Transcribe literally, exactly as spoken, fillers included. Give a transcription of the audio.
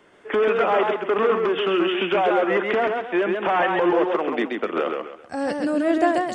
Köz aýdypdyrlar, biz şu jaýlary ýykyp, sizem taýin bolup oturuň diýipdirler. Nurerda